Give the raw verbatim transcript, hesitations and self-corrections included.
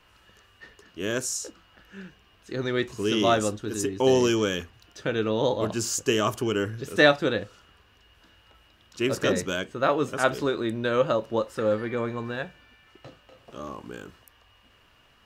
Yes. It's the only way to Please. survive on Twitter. It's the only way. Turn it all off. Or just stay off Twitter. Just stay off Twitter. James okay, Gunn's back. So that was That's absolutely good. no help whatsoever going on there. Oh, man.